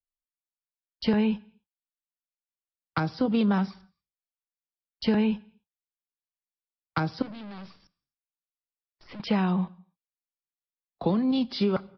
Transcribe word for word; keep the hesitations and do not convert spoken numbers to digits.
chơi 遊びます chơi 遊びます Xin chào こんにちは